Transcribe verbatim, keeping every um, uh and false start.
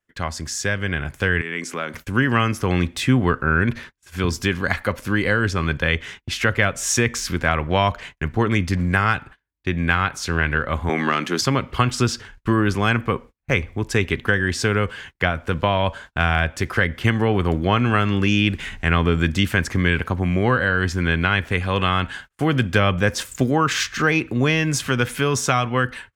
tossing seven and a third innings, allowing three runs, though only two were earned. The Phils did rack up three errors on the day. He struck out six without a walk, and importantly, did not did not surrender a home run to a somewhat punchless Brewers lineup, but hey, we'll take it. Gregory Soto got the ball uh, to Craig Kimbrell with a one-run lead, and although the defense committed a couple more errors in the ninth, they held on for the dub. That's four straight wins for the Phils. Solid work